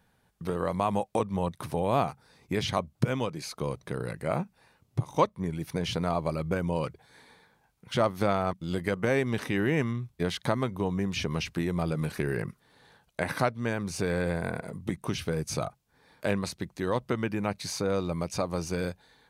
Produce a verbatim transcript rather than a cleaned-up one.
ורמה מאוד מאוד גבוהה. יש הרבה מאוד עסקאות כרגע, פחות מלפני שנה, אבל הרבה מאוד. עכשיו, לגבי מחירים, יש כמה גורמים שמשפיעים על המחירים. אחד מהם זה ביקוש והיצע. אין מספיק דירות במדינת ישראל, למצב הזה